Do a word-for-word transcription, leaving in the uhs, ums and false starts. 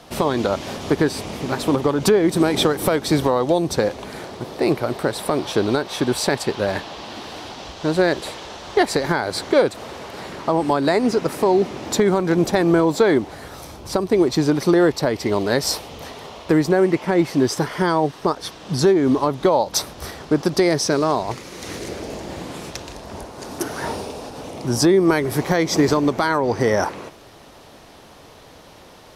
finder, because that's what I've got to do to make sure it focuses where I want it. I think I pressed function and that should have set it there. Has it? Yes, it has. Good. I want my lens at the full two hundred ten millimeter zoom. Something which is a little irritating on this, there is no indication as to how much zoom I've got. With the D S L R, the zoom magnification is on the barrel here.